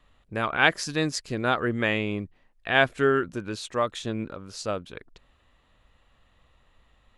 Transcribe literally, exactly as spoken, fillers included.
Now, accidents cannot remain after the destruction of the subject.